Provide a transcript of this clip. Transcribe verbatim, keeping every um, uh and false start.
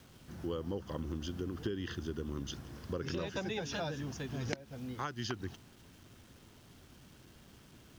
وموقع مهم جدا وتاريخ زاد مهم جدا. بارك الله فيك. عادي جدا.